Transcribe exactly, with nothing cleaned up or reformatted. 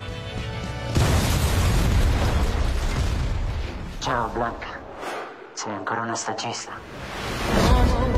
Ciao Blanca, sei ancora una stagista.